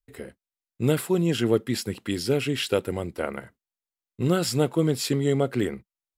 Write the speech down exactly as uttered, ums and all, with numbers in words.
на фоне живописных пейзажей штата Монтана. Нас знакомят с семьей Маклин,